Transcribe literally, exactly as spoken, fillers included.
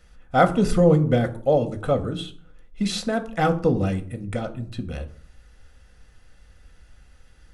After throwing back all the covers, he snapped out the light and got into bed.